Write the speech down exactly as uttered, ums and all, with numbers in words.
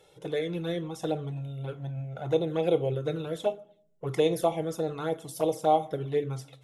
تلاقيني نايم مثلا من من اذان المغرب ولا اذان العشاء، وتلاقيني صاحي مثلا قاعد في الصاله الساعه واحدة بالليل مثلا.